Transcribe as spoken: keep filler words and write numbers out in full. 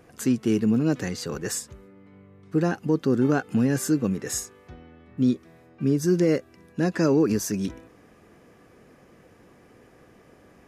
ついているものが対象です。プラボトルは燃やすゴミです。に、水で中をゆすぎ、